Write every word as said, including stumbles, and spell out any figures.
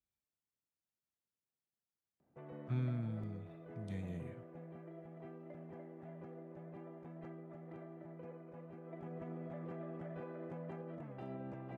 Mmm, iya iya iya.